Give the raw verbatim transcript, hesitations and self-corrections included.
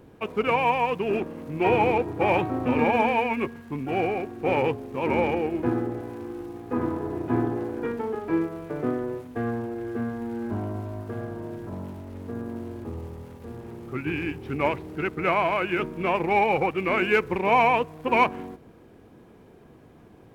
Отряду, но посторон, но посторон. Клич наш скрепляет народное братство,